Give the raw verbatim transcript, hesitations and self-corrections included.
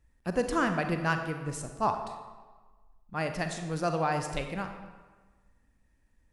At the time, I did not give this a thought. My attention was otherwise taken up.